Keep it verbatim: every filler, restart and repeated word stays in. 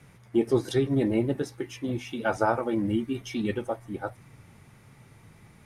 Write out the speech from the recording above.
Je to zřejmě nejnebezpečnější a zároveň největší jedovatý had.